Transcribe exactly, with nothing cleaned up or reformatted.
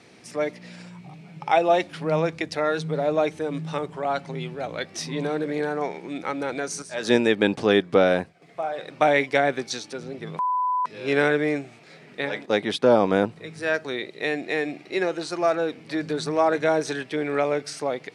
It's like, I like relic guitars, but I like them punk rockly relicked. You know what I mean? I don't. I'm not necessarily. As in, they've been played by. By by a guy that just doesn't give a. Yeah. You know what I mean? And like, like your style, man. Exactly. And and you know, there's a lot of dude. There's a lot of guys that are doing relics like